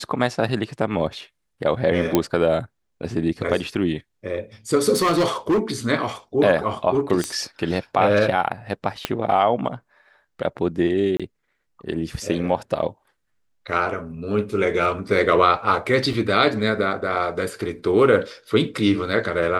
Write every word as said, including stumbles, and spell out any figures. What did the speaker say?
Começa a Relíquia da Morte, que é o Harry em É, busca da, das relíquias para das- destruir. é, são, são são as Horcruxes, né? Horcrux, É, Horcrux. Horcrux, que ele reparte a, É, repartiu a alma para poder ele ser é, imortal. cara, muito legal, muito legal. A, a criatividade, né, da, da, da escritora foi incrível, né, cara? Ela,